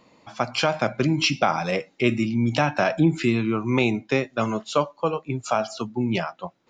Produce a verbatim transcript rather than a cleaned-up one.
La facciata principale è delimitata inferiormente da uno zoccolo in falso bugnato.